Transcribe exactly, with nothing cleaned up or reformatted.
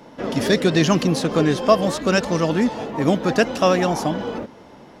qui fait que des gens qui ne se connaissent pas vont se connaître aujourd'hui et vont peut-être travailler ensemble.